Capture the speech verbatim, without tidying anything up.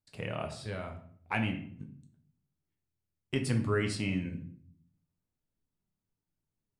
chaos. Yeah. I mean, it's embracing